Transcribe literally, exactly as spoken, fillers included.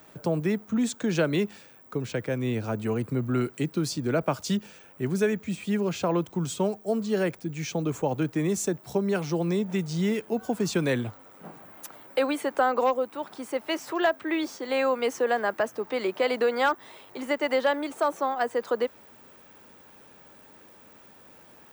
Attendez plus que jamais. Comme chaque année, Radio Rythme Bleu est aussi de la partie. Et vous avez pu suivre Charlotte Coulson en direct du champ de foire de Tenay, cette première journée dédiée aux professionnels. Et oui, c'est un grand retour qui s'est fait sous la pluie, Léo, mais cela n'a pas stoppé les Calédoniens. Ils étaient déjà mille cinq cents à s'être déplacés.